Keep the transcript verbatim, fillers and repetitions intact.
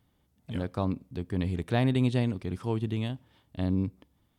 En ja. dat, kan, dat kunnen hele kleine dingen zijn, ook hele grote dingen. En